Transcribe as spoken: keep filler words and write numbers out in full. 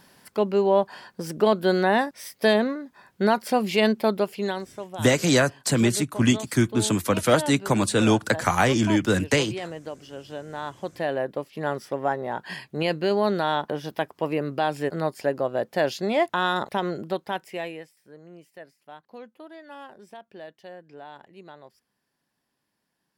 Wszystko było zgodne z tym, na co wzięto dofinansowanie. Hvad kan jeg tage med til kollegiekøkkenet, som for det første ikke kommer til at lugte af karry i løbet af en dag? Wiemy dobrze, że na hotele dofinansowania nie było, na, że tak powiem, bazy noclegowe też nie, a tam dotacja jest z Ministerstwa Kultury na zaplecze dla Limanowskiego.